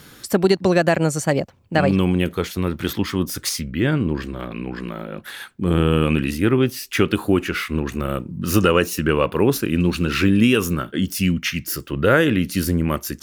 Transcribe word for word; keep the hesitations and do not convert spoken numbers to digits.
будет благодарна за совет. Давай. Ну, мне кажется, надо прислушиваться к себе, нужно, нужно э, анализировать, что ты хочешь, нужно задавать себе вопросы, и нужно железно идти учиться туда или идти заниматься